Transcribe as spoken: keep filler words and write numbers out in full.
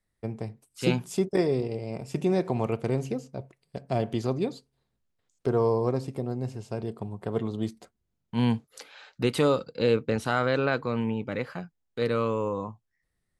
Gente. Sí, Sí, sí te, sí tiene como referencias a, a episodios, pero ahora sí que no es necesario como que haberlos visto. mm. De hecho, eh, pensaba verla con mi pareja, pero